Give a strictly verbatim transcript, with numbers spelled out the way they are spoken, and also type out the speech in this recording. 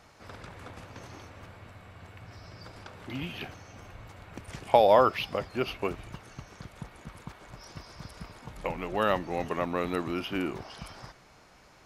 You haul ours back this way. Don't know where I'm going, but I'm running over this hill.